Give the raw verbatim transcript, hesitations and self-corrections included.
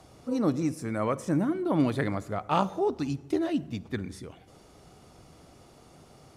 次の事実というのは、私は何度も申し上げますが、アホと言ってないって言ってるんですよ。